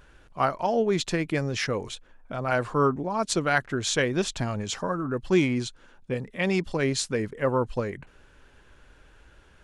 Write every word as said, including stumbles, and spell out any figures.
I always take in the shows, and I've heard lots of actors say this town is harder to please than any place they've ever played.